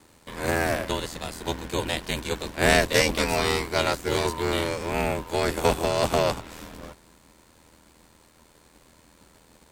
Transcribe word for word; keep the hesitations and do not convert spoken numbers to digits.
えー、どうでしたか、すごく今日ね、天気よく、えー、天気もいいからすごく、ね、うん、好評